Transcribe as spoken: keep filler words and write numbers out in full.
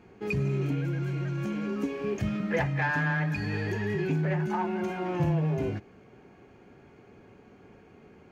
ព្រះកាយព្រះអង្គ